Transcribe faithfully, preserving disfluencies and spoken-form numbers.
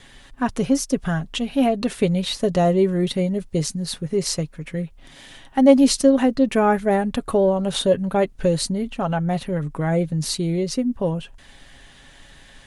After his departure, he had to finish the daily routine of business with his secretary, and then he still had to drive round to call on a certain great personage on a matter of grave and serious import.